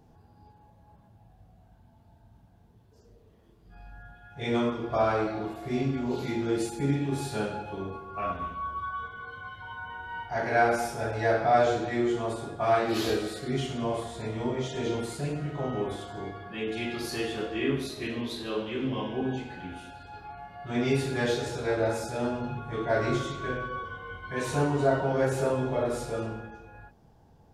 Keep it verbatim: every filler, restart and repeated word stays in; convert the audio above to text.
Em nome do Pai, do Filho e do Espírito Santo. Amém. A graça e a paz de Deus, nosso Pai, e Jesus Cristo, nosso Senhor, estejam sempre convosco. Bendito seja Deus que nos reuniu no amor de Cristo. No início desta celebração eucarística, peçamos a conversão do coração